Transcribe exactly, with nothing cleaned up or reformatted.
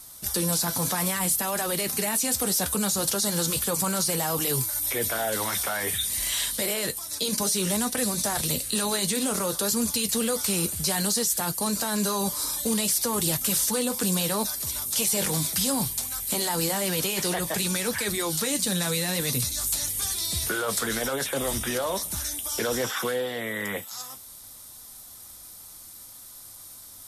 Y nos acompaña a esta hora. Beret, gracias por estar con nosotros en los micrófonos de la W. ¿Qué tal? ¿Cómo estáis? Beret, imposible no preguntarle. Lo bello y lo roto es un título que ya nos está contando una historia. ¿Qué fue lo primero que se rompió en la vida de Beret o lo primero que vio bello en la vida de Beret? Lo primero que se rompió creo que fue